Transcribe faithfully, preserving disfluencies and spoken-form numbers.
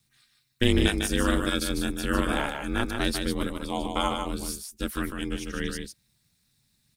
being net zero this and net zero that. And that's basically what it was all about, was different industries